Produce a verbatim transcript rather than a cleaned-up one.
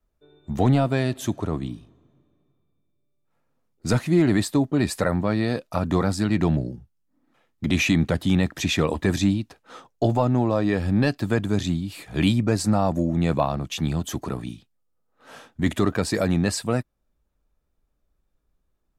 Voňavé cukroví. Za chvíli vystoupili z tramvaje a dorazili domů. Když jim tatínek přišel otevřít, ovanula je hned ve dveřích líbezná vůně vánočního cukroví. Viktorka si ani nesvlekla